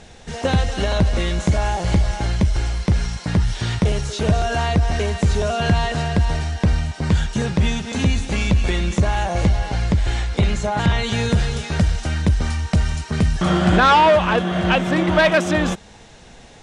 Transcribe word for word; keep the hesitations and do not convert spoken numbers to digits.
That love inside. It's your life, it's your life. Your beauty's deep inside, inside you. Now I I think Vegas is